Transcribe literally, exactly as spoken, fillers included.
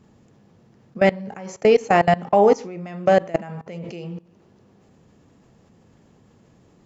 When I stay silent, always remember that I'm thinking.